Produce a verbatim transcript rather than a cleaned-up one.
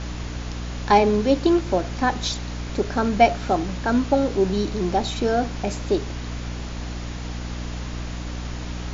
I am waiting for Taj to come back from Kampong Ubi Industrial Estate.